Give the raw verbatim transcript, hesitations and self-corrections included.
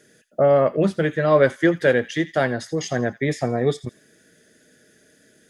usmjeriti na ove filtere čitanja, slušanja, pisanja i usmjeriti